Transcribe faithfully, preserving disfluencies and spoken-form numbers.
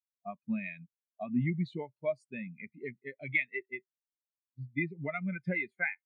uh, plan. Uh, the Ubisoft Plus thing. If, if, if again, it, it these what I'm going to tell you is fact.